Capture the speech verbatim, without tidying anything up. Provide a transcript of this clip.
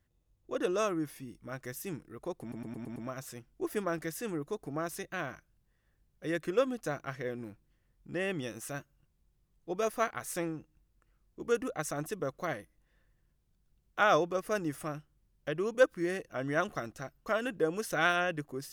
Wo de lɔre fi Mankasim rekɔ Kumase. Wo fi Mankasim rekɔ Kumase a ɛyɛ kilomita ahanu na mmiɛnsa. Wobɛfa Asen. Wobedu Asante Bɛkwae a wobɛfa nifa. Ɛde wobɛpue Anwea Nkwanta. Kwan no da mu saa de kosi